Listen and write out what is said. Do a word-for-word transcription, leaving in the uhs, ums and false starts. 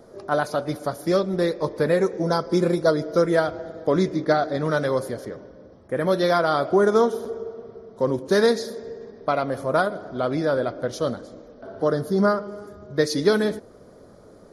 a la satisfacción de obtener una pírrica victoria política en una negociación. Queremos llegar a acuerdos con ustedes para mejorar la vida de las personas, por encima de sillones.